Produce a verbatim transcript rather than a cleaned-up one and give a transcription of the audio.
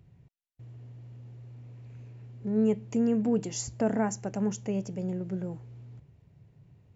нет ты не будешь сто раз потому что я тебя не люблю